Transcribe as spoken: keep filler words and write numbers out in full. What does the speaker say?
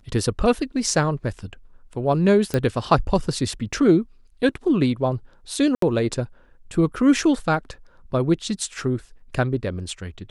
It is a perfectly sound method, for one knows that if a hypothesis be true, it will lead one, sooner or later, to a crucial fact by which its truth can be demonstrated.